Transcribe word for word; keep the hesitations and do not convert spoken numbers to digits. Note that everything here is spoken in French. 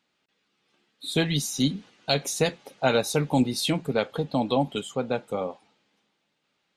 Celui-ci accepte à la seule condition que la prétendante soit d'accord.